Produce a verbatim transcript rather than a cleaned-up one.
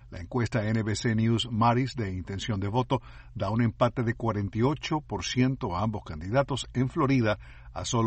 La encuesta N B C News Maris de intención de voto da un empate de cuarenta y ocho por ciento a ambos candidatos en Florida a solo